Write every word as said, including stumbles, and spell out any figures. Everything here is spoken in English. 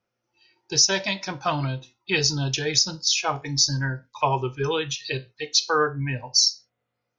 The second component is an adjacent shopping centre called the Village at Vicksburg Mills.